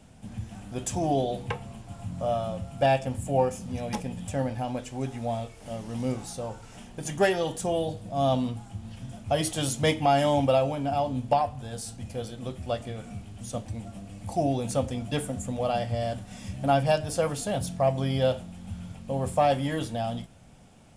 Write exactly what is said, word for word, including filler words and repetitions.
the tool uh, back and forth, you know, you can determine how much wood you want uh, removed. So it's a great little tool. Um, I used to just make my own, but I went out and bought this because it looked like a, something cool and something different from what I had. And I've had this ever since, probably uh, over five years now.